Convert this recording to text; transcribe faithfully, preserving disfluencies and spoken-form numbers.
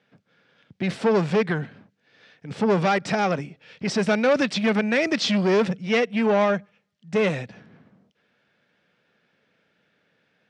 Be full of vigor and full of vitality. He says, I know that you have a name that you live, yet you are dead.